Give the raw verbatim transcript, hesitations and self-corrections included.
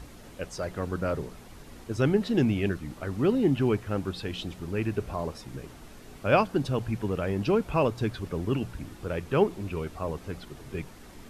at psych armor dot org. As I mentioned in the interview, I really enjoy conversations related to policymaking. I often tell people that I enjoy politics with a little p, but I don't enjoy politics with a big P.